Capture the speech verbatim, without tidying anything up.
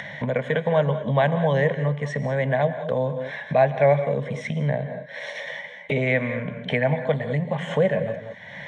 Me refiero como al humano moderno que se mueve en auto, va al trabajo de oficina. Eh, quedamos con la lengua afuera, ¿no?